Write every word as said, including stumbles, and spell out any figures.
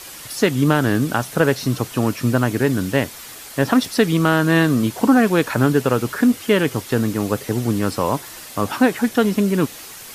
삼십 세 미만은 아스트라 백신 접종을 중단하기로 했는데 삼십 세 미만은 이 코로나십구에 감염되더라도 큰 피해를 겪지 않는 경우가 대부분이어서 어, 혈전이 생기는